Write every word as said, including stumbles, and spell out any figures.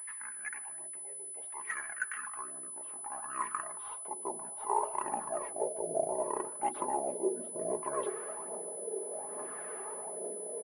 Postacią i kilka innych osób również, więc ta tablica również ma tam docelowo zawisnąć. Natomiast